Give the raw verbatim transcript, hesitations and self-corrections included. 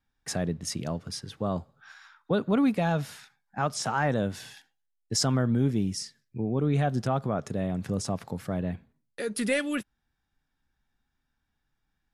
excited to see Elvis as well. What what do we have outside of the summer movies? Well, what do we have to talk about today on Philosophical Friday? Uh, today we're